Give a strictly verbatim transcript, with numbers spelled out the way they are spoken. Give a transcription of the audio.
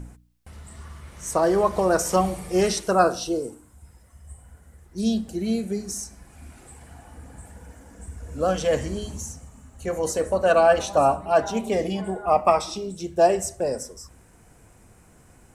Saiu a coleção Extra G. Incríveis lingeries que você poderá estar adquirindo a partir de dez peças.